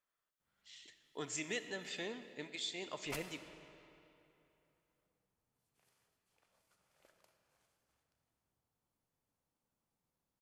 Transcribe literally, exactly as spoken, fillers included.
Und sie mitten im Film, im Geschehen, auf ihr Handy.